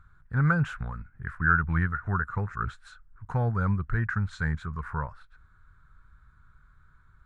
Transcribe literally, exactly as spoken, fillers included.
An immense one, if we are to believe horticulturists, who call them the patron saints of the frost.